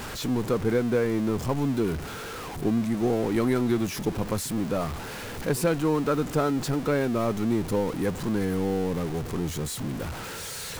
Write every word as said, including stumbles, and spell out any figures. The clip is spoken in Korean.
아침부터 베란다에 있는 화분들 옮기고 영양제도 주고 바빴습니다. 햇살 좋은 따뜻한 창가에 놔두니 더 예쁘네요 라고 보내주셨습니다.